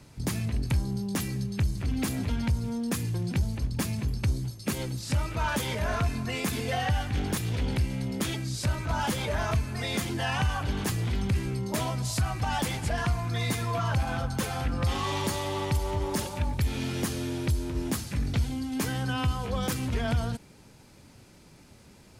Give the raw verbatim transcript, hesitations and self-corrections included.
Somebody help me, yeah. Somebody help me now. Won't somebody tell me what I've done wrong? When I was young.